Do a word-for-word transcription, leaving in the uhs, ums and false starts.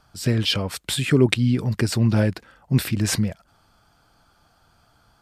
Gesellschaft, Psychologie und Gesundheit und vieles mehr.